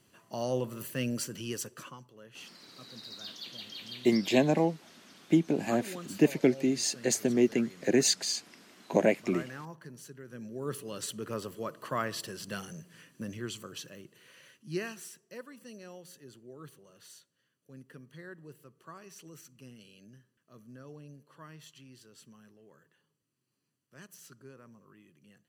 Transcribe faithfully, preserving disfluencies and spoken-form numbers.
all of the things that he has accomplished up until that point. In general, people have difficulties estimating risks correctly. But I now consider them worthless because of what Christ has done. And then here's verse eight. Yes, everything else is worthless when compared with the priceless gain of knowing Christ Jesus my Lord. That's so good, I'm going to read it again.